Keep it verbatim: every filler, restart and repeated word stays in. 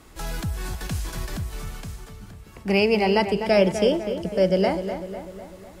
Gravy நல்லா திக்காயிடுச்சு. இப்போ இதில்